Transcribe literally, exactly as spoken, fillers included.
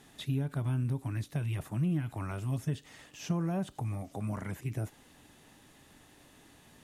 así acabando con esta diafonía, con las voces solas como, como recitación.